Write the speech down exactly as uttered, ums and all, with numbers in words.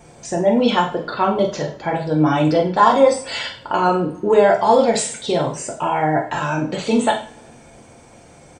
So then we have the cognitive part of the mind, and that is um, where all of our skills are, um, the things that